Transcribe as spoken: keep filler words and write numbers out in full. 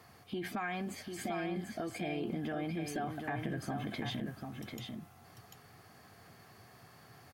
He finds he saying finds okay, enjoying, okay, himself, enjoying after himself after the competition.